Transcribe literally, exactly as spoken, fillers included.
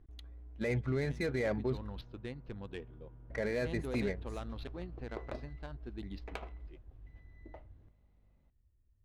La influenza di ambos uno studente modello, carriera di Stevens l'anno seguente rappresentante degli studenti.